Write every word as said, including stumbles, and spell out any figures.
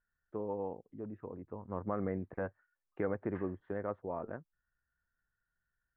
metto io di solito, normalmente, che io metto in riproduzione casuale,